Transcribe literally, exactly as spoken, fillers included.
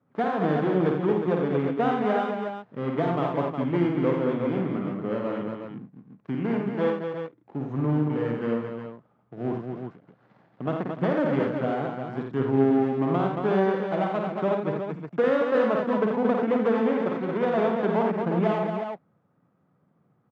כאן העבירו לטורקיה ולאיטליה, גם מערכות טילים, לא גרעיניים, אם אני מדבר על טילים שכוונו לעבר רוסיה. מה שקנדי עשה, זה שהוא ממש הלך לצורך בספר מצאו בקובה טילים גרעיניים, תחשבי על היום שבו נתניהו